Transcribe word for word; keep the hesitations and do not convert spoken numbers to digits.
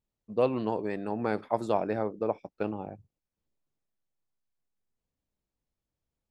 يفضلوا ان هو ان هم يحافظوا عليها ويفضلوا حاطينها يعني.